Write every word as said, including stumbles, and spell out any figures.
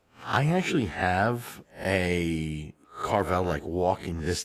I actually have a Carvel like walking this